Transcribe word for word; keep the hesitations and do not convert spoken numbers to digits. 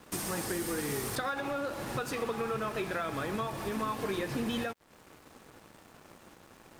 It's my favorite. Tsaka alam mo, pansin ko pag nanonood ng K-drama, yung mga, yung mga Koreans, hindi lang